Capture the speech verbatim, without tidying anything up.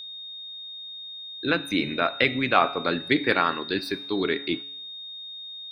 L'azienda è guidata dal veterano del settore e